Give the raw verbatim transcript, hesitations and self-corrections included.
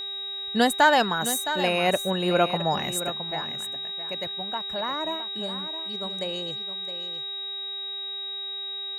No está de más no está de leer más un libro leer como, un este, libro como este, que te ponga clara, que te ponga clara y, en, y donde es.